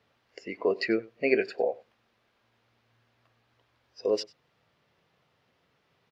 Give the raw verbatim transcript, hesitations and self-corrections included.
is equal to negative twelve. So let's